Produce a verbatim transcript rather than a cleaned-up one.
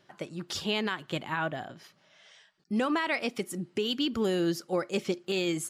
that you cannot get out of. No matter if it's baby blues or if it is